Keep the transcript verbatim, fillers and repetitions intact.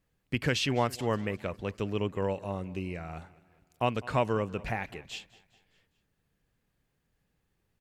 because she wants to wear makeup like the little girl on the uh, on the cover of the package.